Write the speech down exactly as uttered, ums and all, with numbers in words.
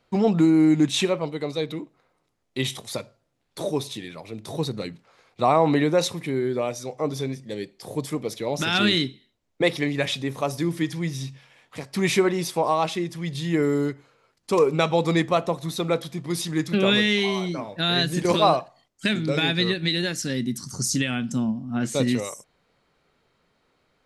Tout le monde le, le cheer up un peu comme ça et tout. Et je trouve ça trop stylé, genre, j'aime trop cette vibe. Genre, vraiment, Meliodas, je trouve que dans la saison un de Sunny, il avait trop de flow parce que vraiment, Bah c'était. oui. Mec, il il lâchait des phrases de ouf et tout. Il dit, frère, tous les chevaliers ils se font arracher et tout. Il dit, euh, Toi, n'abandonnez pas tant que nous sommes là, tout est possible et tout. T'es en mode, oh Oui. non, mais Ah, c'est trop. Mildora, Très, c'est bah, dingue, tu vois. Meliodas, ouais, il est trop trop stylé en même temps. Ah, C'est ça, tu c'est vois.